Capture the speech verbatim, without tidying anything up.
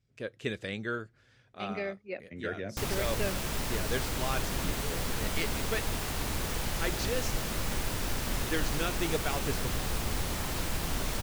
Kenneth Anger. Anger, uh, yeah. Anger, yeah. yeah. So, yeah, there's lots of people. It, but I just, there's nothing about this